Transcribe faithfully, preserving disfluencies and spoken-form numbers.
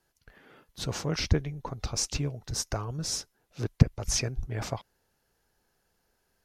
Zur vollständigen Kontrastierung des Darmes wird der Patient mehrfach